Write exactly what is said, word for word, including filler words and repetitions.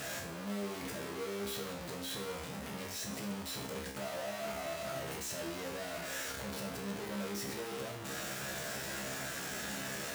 muy caluroso, entonces me sentí súper excitaba de salir constantemente con la bicicleta.